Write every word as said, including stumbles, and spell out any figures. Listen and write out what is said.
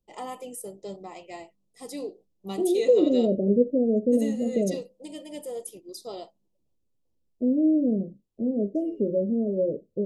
阿拉丁神灯吧，应该它就蛮贴合的，蛮不错的，对对对对，就那个那个真的挺不错的。嗯，哦，这样子的话，我我